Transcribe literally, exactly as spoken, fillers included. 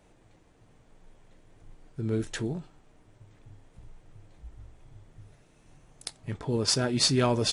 the move tool and pull this out. You see all the